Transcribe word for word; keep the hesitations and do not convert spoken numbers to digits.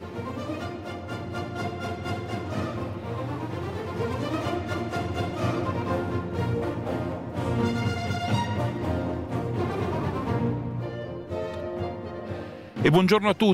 E buongiorno a tutti.